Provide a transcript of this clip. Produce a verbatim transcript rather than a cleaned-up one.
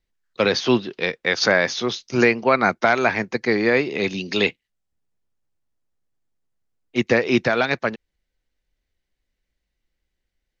Pero es su, eh, o sea, eso es lengua natal, la gente que vive ahí, el inglés. Y te, y te hablan español.